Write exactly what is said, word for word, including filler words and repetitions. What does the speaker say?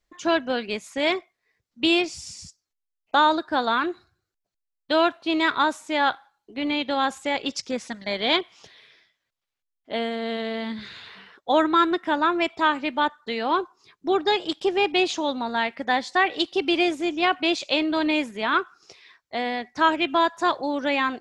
çöl bölgesi, bir dağlık alan, dört yine Asya, Güneydoğu Asya iç kesimleri, Ee, ormanlık alan ve tahribat diyor. Burada iki ve beş olmalı arkadaşlar. iki Brezilya, beş Endonezya. Ee, tahribata uğrayan